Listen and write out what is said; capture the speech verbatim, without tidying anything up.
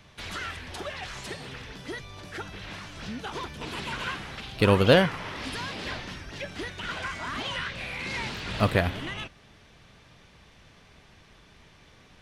Get over there. Okay.